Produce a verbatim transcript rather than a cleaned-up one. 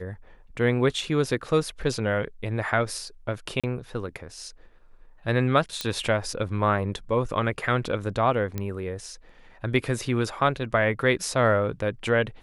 during which he was a close prisoner in the house of King Phylacus, and in much distress of mind, both on account of the daughter of Neleus, and because he was haunted by a great sorrow that dread